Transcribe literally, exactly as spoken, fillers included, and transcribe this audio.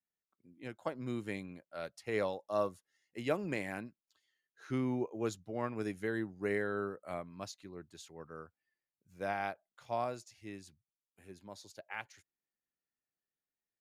you know, quite moving uh, tale of a young man who was born with a very rare uh, muscular disorder that caused his his muscles to atrophy.